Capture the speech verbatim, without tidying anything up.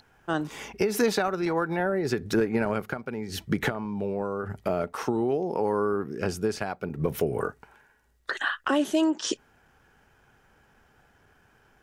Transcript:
Is this out of the ordinary? Is it, you know, have companies become more uh, cruel, or has this happened before? I think